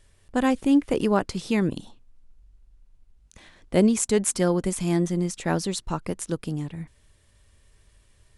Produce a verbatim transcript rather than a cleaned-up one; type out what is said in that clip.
but I think that you ought to hear me." Then he stood still with his hands in his trousers pockets, looking at her.